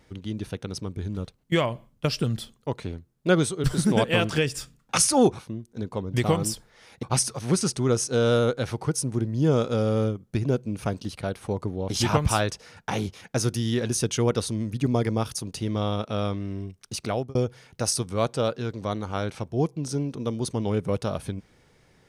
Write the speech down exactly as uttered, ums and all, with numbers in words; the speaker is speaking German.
Ein Gendefekt, dann ist man behindert. Ja, das stimmt. Okay. Na gut, ist, ist in Ordnung. Er hat recht. Ach so! In den Kommentaren. Wie kommt's? Hast, wusstest du, dass äh, vor kurzem wurde mir äh, Behindertenfeindlichkeit vorgeworfen? Ich hab halt, ey, also die Alicia Joe hat auch so ein Video mal gemacht zum Thema, ähm, ich glaube, dass so Wörter irgendwann halt verboten sind und dann muss man neue Wörter erfinden.